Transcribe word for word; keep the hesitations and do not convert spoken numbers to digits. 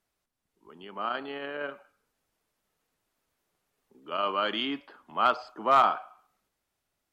Внимание! Говорит Москва.